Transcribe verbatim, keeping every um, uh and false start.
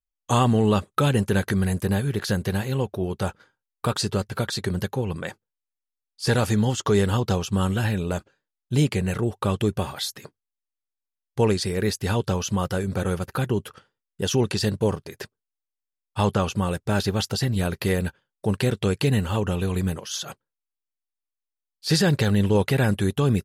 Aamulla kahdeskymmenesyhdeksäs elokuuta kaksituhattakaksikymmentäkolme Serafimovskojen hautausmaan lähellä liikenne ruuhkautui pahasti. Poliisi eristi hautausmaata ympäröivät kadut ja sulki sen portit. Hautausmaalle pääsi vasta sen jälkeen, kun kertoi, kenen haudalle oli menossa. Sisäänkäynnin luo kerääntyi toimittajia